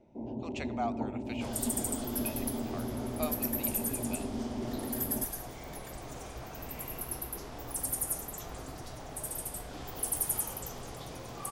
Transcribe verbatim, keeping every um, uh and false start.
Go check them out. They're an official sports betting partner of the N F L.